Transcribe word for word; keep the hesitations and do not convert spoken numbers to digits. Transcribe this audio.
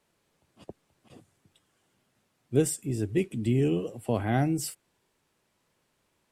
This is a big deal for Hans.